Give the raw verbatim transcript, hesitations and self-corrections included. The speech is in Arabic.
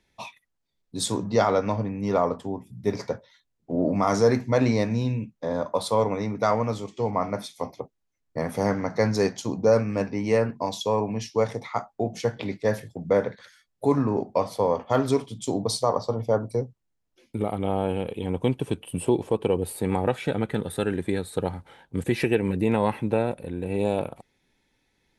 دي سوق دي على نهر النيل على طول في الدلتا، ومع ذلك مليانين آه، آثار، مليانين بتاع، وأنا زرتهم عن نفسي فترة. يعني فاهم، مكان زي السوق ده مليان آثار ومش واخد حقه بشكل كافي، خد بالك. كله آثار. هل زرت السوق وبصيت على الآثار اللي فيها قبل كده؟ لا انا يعني كنت في السوق فتره، بس ما اعرفش اماكن الاثار اللي فيها الصراحه. ما فيش غير مدينه واحده اللي هي